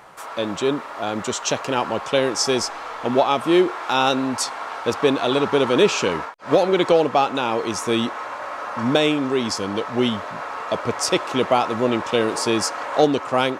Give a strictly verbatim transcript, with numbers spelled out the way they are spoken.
engine, um, just checking out my clearances and what have you, and there's been a little bit of an issue. What I'm going to go on about now is the main reason that we are particular about the running clearances on the crank